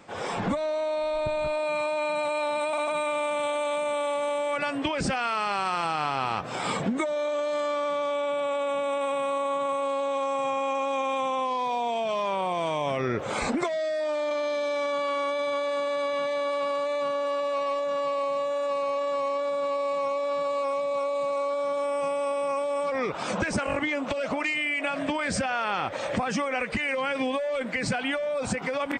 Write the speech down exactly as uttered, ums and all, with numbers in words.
Gol Andueza. Gol. Gol. De Sarmiento de Junín. Andueza falló el arquero, eh, dudó en que salió, se quedó a mi